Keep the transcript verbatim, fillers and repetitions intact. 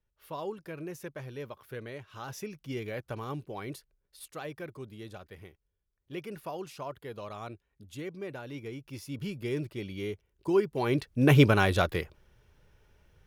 Foul کرنے سے پہلے وقفے میں حاصل کیے گئے تمام پوائنٹس اسٹرائیکر کو دیے جاتے ہیں، لیکن فاؤل شاٹ کے دوران جیب میں ڈالی گئی کسی بھی گیند کے لیے کوئی پوائنٹ نہیں بنائے جاتے۔